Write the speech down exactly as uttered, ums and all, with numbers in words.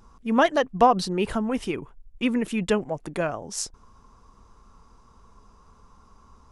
You might let Bobs and me come with you, even if you don't want the girls.